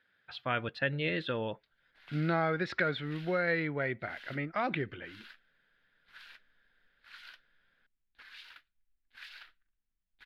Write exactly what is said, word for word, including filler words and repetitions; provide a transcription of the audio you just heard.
last five or ten years, or? No, this goes way, way back. I mean, arguably,